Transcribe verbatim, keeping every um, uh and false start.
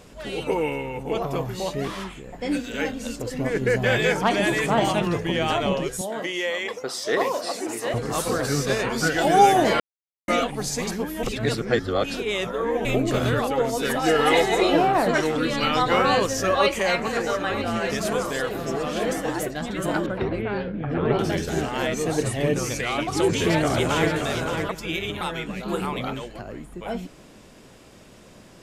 Whoa, what the fuck? That is, that is Colombianos. V A. Upper six. Upper six. Oh! Upper six before you guys are paid to act. Yeah, they're upper six. Oh, so okay, I wonder what this was their seven heads. So he has to be higher than I don't even know.